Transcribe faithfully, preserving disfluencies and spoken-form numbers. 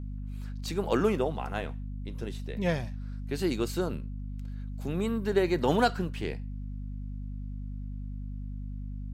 지금 언론이 너무 많아요. 인터넷 시대. 예. 그래서 이것은 국민들에게 너무나 큰 피해.